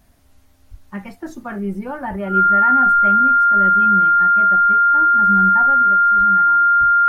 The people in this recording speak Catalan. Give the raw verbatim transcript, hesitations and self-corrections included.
Aquesta supervisió la realitzaran els tècnics que designe a aquest efecte l'esmentada Direcció General.